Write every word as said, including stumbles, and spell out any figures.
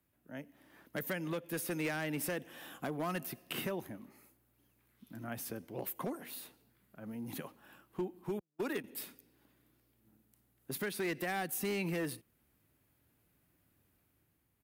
right? My friend looked us in the eye and he said, I wanted to kill him. And I said, well, of course. I mean, you know, who who wouldn't? Especially a dad seeing his